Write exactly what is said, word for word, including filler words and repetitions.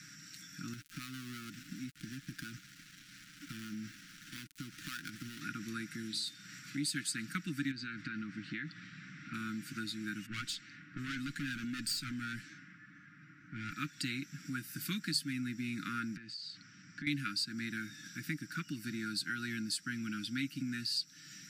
Alice Hollow Road, East of Ithaca. Um, also part of the whole Edible Acres research thing. A couple of videos that I've done over here, um, for those of you that have watched. But we're looking at a midsummer uh, update, with the focus mainly being on this greenhouse. I made, a, I think, a couple videos earlier in the spring when I was making this,